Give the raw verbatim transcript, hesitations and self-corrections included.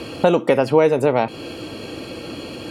สรุปแกจะช่วยฉันใช่ไหม